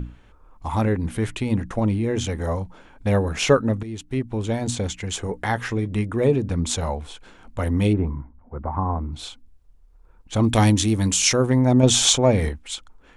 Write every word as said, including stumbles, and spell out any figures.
one hundred fifteen or twenty years ago, there were certain of these people's ancestors who actually degraded themselves by mating with the Hans, sometimes even serving them as slaves,